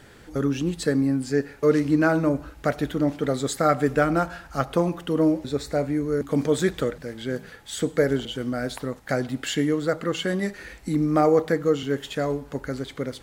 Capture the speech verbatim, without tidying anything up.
różnicę między oryginalną partyturą, która została wydana, a tą, którą zostawił kompozytor. Także super, że maestro Caldi przyjął zaproszenie i mało tego, że chciał pokazać po raz